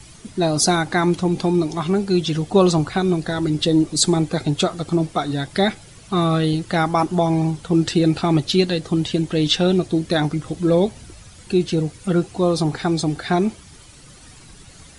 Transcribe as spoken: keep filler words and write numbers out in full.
แล้วอุตสาหกรรมทมทมหนังอ่ะนั่นคือจิรุกลสำคัญของการเป็นเจนอุสมันแต่ขันเจาะแต่ขนมปะยากะการบาดบองทนเทียนธรรมจีได้ทนเทียนเปรเชอร์ในตู้แต่งพิภพโลกคือจิรุกลสำคัญสำคัญ